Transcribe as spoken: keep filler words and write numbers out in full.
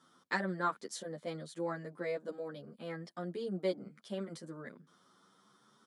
Adam knocked at Sir Nathaniel's door in the grey of the morning, and, on being bidden, came into the room.